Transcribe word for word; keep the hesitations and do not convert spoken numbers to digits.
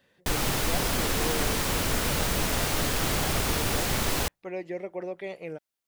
Pero yo recuerdo que en la